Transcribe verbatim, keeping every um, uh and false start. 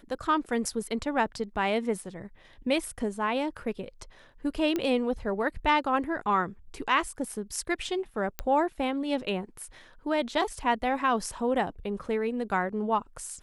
The conference was interrupted by a visitor, Miss Keziah Cricket, who came in with her work bag on her arm to ask a subscription for a poor family of ants who had just had their house hoed up in clearing the garden walks.